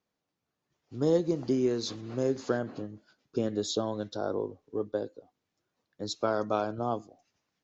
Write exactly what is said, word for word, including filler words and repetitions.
Meg and Dia's Meg Frampton penned a song entitled "Rebecca", inspired by a novel.